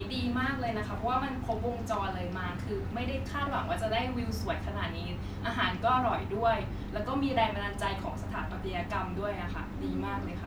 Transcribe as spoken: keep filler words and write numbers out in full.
ดีมากเลยนะคะเพราะว่ามันครบวงจรเลยมาคือไม่ได้คาดหวังว่าจะได้วิวสวยขนาดนี้อาหารก็อร่อยด้วยแล้วก็มีแรงบันดาลใจของสถาปัตยกรรมด้วยอะค่ะดีมากเลยค่ะ